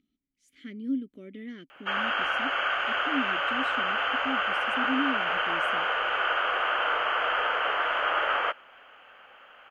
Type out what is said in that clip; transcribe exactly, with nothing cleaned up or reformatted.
স্থানীয় লোকৰ দ্বাৰা আক্ৰমণৰ পিছত এখন ৰাজ্যৰ শ্ৰমিকসকল গুচি যাবলৈ আৰম্ভ কৰিছিল।